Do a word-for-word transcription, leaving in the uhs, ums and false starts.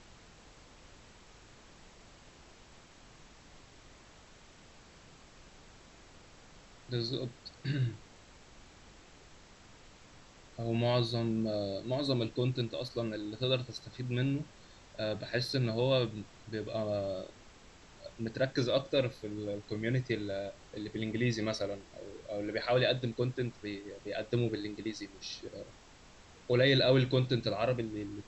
بالظبط. هو معظم آه، معظم الكونتنت اصلا اللي تقدر تستفيد منه، آه، بحس ان هو بيبقى متركز اكتر في الكوميونتي اللي اللي بالانجليزي مثلا، او او اللي بيحاول يقدم كونتنت بيقدمه بالانجليزي. مش قليل قوي الكونتنت العربي اللي اللي